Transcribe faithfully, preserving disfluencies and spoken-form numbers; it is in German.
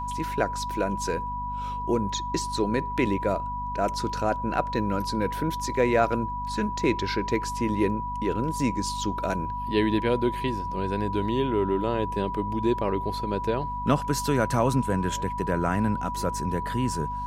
die Flachspflanze und ist somit billiger. Dazu traten ab den neunzehnhundertfünfziger Jahren synthetische Textilien ihren Siegeszug an. Il y a eu des périodes de crise. Dans les années deux mille, le lin était un peu boudé par le consommateur. Noch bis zur Jahrtausendwende steckte der Leinenabsatz in der Krise.